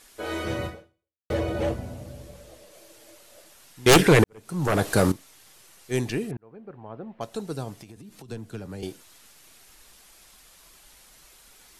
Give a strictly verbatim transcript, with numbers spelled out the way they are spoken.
நேயர்கள் அனைவருக்கும் வணக்கம். இன்று நவம்பர் மாதம் பத்தொன்பதாம் தேதி புதன்கிழமை.